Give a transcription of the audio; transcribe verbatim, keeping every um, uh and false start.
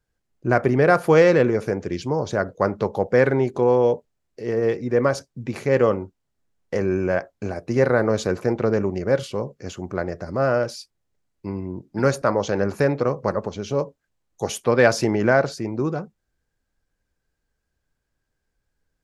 La primera fue el heliocentrismo, o sea, en cuanto Copérnico eh, y demás dijeron el, la Tierra no es el centro del universo, es un planeta más, mmm, no estamos en el centro, bueno, pues eso costó de asimilar sin duda.